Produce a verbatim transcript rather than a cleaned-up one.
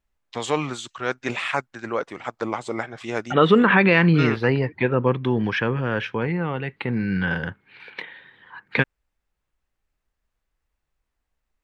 تظل الذكريات دي لحد دلوقتي ولحد اللحظة اللي احنا فيها دي. انا اظن حاجة يعني مم. زيك كده برضو مشابهة شوية، ولكن